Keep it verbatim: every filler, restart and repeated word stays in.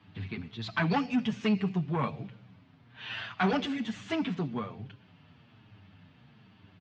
if you give me this, I want you to think of the world. I want you to think of the world